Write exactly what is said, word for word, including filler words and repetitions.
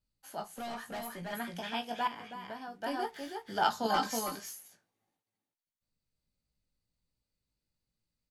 في افراح، بس انما كحاجه بقى احبها وكده لا خالص.